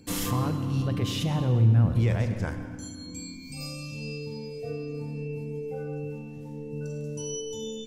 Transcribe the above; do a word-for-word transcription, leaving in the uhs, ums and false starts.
Foggy, like a shadowy melody, yes, right? Yes, exactly.